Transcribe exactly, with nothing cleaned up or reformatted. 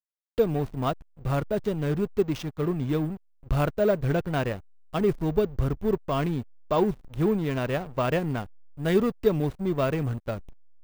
मोसमात भारताच्या नैऋत्य दिशेकडून येऊन भारताला धडकणाऱ्या आणि सोबत भरपूर पाणी पाऊस घेऊन येणाऱ्या वाऱ्यांना नैऋत्य मोसमी वारे म्हणतात.